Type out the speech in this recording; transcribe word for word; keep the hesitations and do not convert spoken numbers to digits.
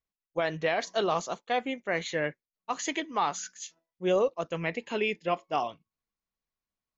When there's a loss of cabin pressure, oxygen masks will automatically drop down.